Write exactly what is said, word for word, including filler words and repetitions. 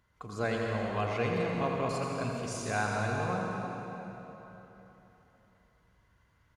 к взаимному уважению в вопросах конфессионального